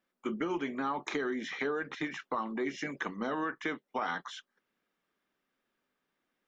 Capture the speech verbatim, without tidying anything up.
The building now carries Heritage Foundation commemorative plaques.